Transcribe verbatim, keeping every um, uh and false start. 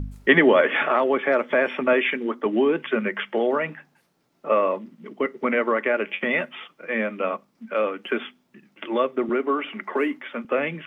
Anyway, I always had a fascination with the woods and exploring um, wh- whenever I got a chance, and uh, uh, just loved the rivers and creeks and things.